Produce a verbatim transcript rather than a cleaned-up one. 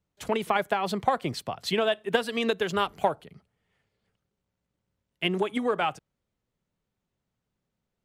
twenty-five thousand parking spots. You know, that it doesn't mean that there's not parking. And what you were about to